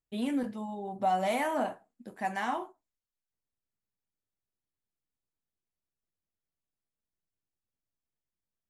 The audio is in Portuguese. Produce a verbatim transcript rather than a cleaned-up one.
Hino do Balela, do canal?